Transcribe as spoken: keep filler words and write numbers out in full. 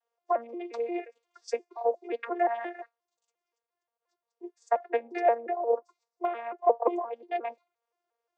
วันนี้สิบหกมิถุนายนสักเป็นเดือนดูมาพบกันใหม่ได้ไหม